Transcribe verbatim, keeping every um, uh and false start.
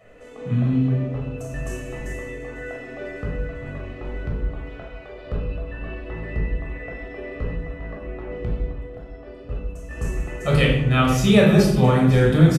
음... Okay, now see at this point they're doing